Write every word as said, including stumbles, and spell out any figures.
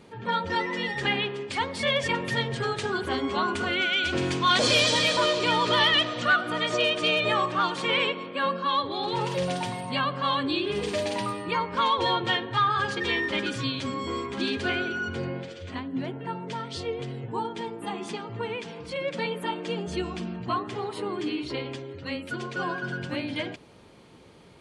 光更明媚，城市乡村处处增光辉。啊，亲爱的朋友们，创造的奇迹要靠谁？要靠我，要靠你，要靠我们八十年代的新地位。但愿到那时，我们再相会，举杯赞英雄，光复属于谁？为祖国，为人。